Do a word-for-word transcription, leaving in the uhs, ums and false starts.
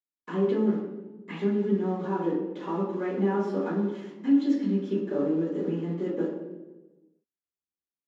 I don't I don't even know how to talk right now, so I'm I'm just gonna keep going with it, mi gente, but